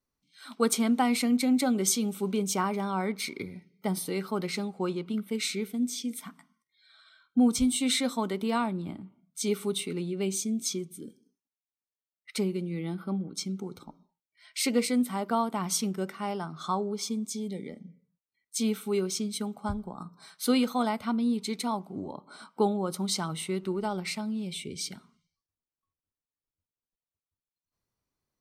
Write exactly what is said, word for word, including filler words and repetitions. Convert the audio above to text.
我前半生真正的幸福便戛然而止，但随后的生活也并非十分凄惨。母亲去世后的第二年，继父娶了一位新妻子。这个女人和母亲不同，是个身材高大、性格开朗、毫无心机的人。继父又心胸宽广，所以后来他们一直照顾我，供我从小学读到了商业学校。